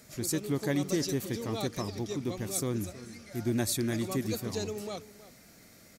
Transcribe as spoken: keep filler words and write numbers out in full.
Cette localité était fréquentée par beaucoup de personnes et de nationalités différentes.